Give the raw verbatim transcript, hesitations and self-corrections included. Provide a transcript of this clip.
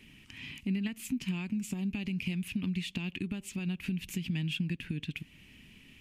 In den letzten Tagen seien bei den Kämpfen um die Stadt über zweihundertfünfzig Menschen getötet worden.